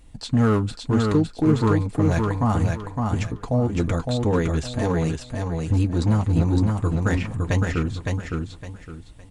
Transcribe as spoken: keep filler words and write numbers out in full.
Its nerves its were nerves still quivering from that crime, that crime which recalled the dark story of his family, and he was not he was not for fresh adventures, ventures, ventures.